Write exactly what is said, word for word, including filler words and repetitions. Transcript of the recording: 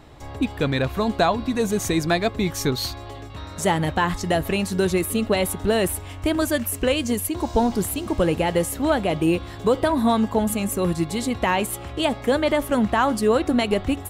e câmera frontal de dezesseis megapixels. Já na parte da frente do G cinco S Plus, temos o display de cinco ponto cinco polegadas Full H D, botão Home com sensor de digitais e a câmera frontal de oito megapixels